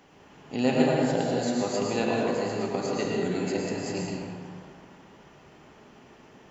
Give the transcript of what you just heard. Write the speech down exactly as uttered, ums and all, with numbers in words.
Eleven judges for similar offences were considered during sentencing.